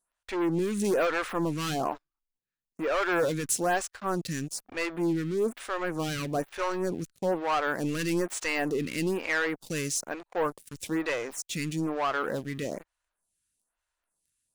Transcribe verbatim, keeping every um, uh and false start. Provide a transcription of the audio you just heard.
To remove the odor from a vial. The odor of its last contents may be removed from a vial by filling it with cold water and letting it stand in any airy place uncorked for three days, changing the water every day.